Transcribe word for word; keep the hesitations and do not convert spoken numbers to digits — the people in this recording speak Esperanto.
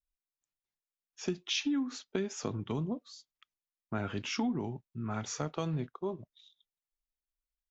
Se ĉiu speson donos, malriĉulo malsaton ne konos.